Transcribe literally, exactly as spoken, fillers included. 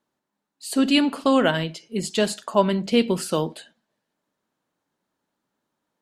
Sodium chloride is just common table salt.